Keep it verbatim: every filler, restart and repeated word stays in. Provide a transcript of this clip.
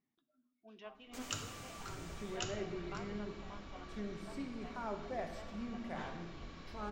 Un giardino inglese, to enable you to see how best you can